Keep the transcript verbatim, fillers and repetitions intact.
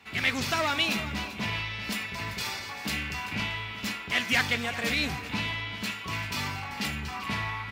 que me gustaba a mí. El día que me atreví